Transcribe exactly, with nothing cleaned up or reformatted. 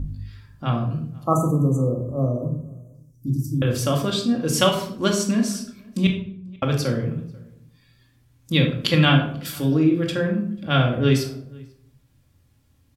Um,他是这就是呃 of selfishness, selflessness. Habits are, you know, cannot fully return, uh, or at least